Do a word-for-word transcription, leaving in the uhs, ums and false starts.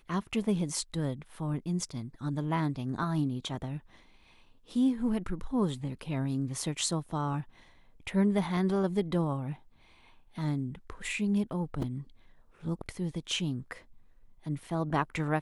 After they had stood for an instant on the landing eyeing each other, he who had proposed their carrying the search so far turned the handle of the door and, pushing it open, looked through the chink and fell back directly